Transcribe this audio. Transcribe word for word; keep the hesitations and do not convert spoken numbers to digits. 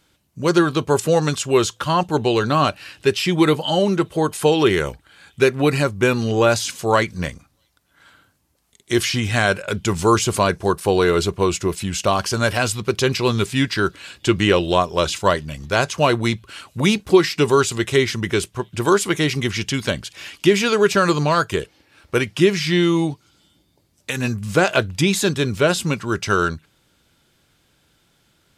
whether the performance was comparable or not, that she would have owned a portfolio that would have been less frightening if she had a diversified portfolio as opposed to a few stocks, and that has the potential in the future to be a lot less frightening. That's why we we push diversification, because pr- diversification gives you two things. Gives you the return of the market, but it gives you an inve- a decent investment return